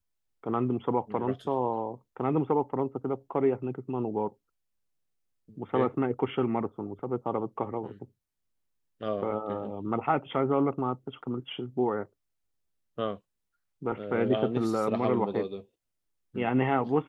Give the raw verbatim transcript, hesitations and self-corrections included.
كان عندي مسابقة في ما فرنسا. رحتش. كان عندي مسابقة في فرنسا كده، في قرية هناك اسمها نوبار. مسابقة اوكي. اسمها إيكوش الماراثون، مسابقة عربية كهرباء مم. كده. اه اوكي حلو. فما لحقتش، عايز أقول لك ما قعدتش، ما كملتش أسبوع يعني. اه بس فهي دي آه، كانت نفسي الصراحة المرة اعمل الموضوع الوحيدة. ده. مم. يعني. ها بص،